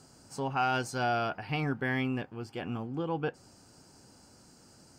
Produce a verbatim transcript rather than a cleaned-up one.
Also has uh, a hanger bearing that was getting a little bit